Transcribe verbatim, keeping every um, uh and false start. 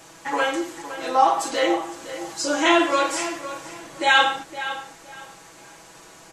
Growing a lot today. So hair growth, they are